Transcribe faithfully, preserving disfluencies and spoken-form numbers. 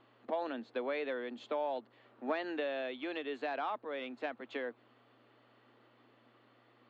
components, the way they're installed, when the unit is at operating temperature,